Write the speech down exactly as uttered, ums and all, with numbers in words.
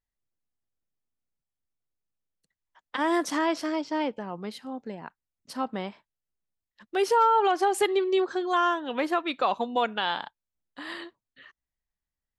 อ่าใช่ใช่ใช่แต่เราไม่ชอบเลยอะชอบไหมไม่ชอบเราชอบเส้นนิ่มๆข้างล่างอะไม่ชอบมีเกาะข้างบนอ่ะ